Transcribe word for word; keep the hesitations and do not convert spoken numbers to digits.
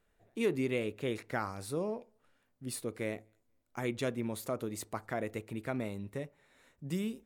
Io direi che è il caso, visto che hai già dimostrato di spaccare tecnicamente, di